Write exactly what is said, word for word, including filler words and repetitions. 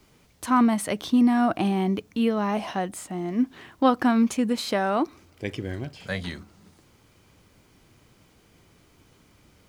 Thomas Aquino and Eli Hudson. Welcome to the show. Thank you very much. Thank you.